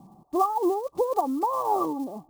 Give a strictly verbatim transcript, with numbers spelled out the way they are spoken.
Fly me to the moon!